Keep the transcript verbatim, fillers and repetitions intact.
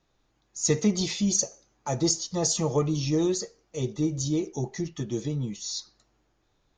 Cet édifice à destination religieuse est dédié au culte de Vénus.